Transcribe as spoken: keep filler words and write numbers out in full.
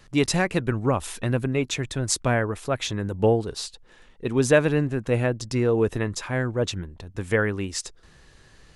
The attack had been rough and of a nature to inspire reflection in the boldest. It was evident that they had to deal with an entire regiment at the very least.